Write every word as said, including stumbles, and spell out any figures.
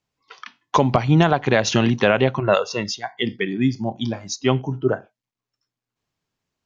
Compagina la creación literaria con la docencia, el periodismo y la gestión cultural.